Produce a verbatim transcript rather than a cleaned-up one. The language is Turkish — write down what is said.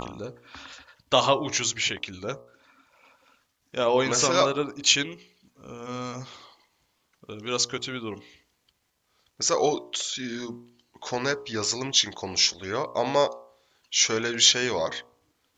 şekilde. Daha ucuz bir şekilde. Ya o Mesela... insanların için e, biraz kötü bir durum. Mesela o t- konu hep yazılım için konuşuluyor ama şöyle bir şey var.